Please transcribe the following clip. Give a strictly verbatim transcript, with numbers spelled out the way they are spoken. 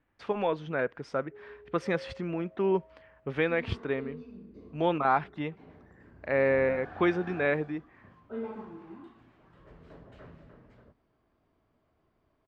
famosos na época, sabe? Tipo assim, assisti muito Venom Extreme, Monark, é, Coisa de Nerd. 올라갑니다.